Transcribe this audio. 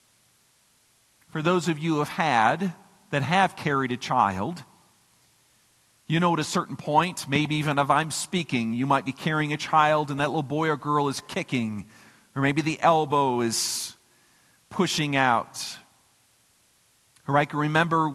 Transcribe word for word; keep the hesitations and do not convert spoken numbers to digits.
For those of you who have had, that have carried a child, you know at a certain point, maybe even if I'm speaking, you might be carrying a child and that little boy or girl is kicking, or maybe the elbow is pushing out. Or I can remember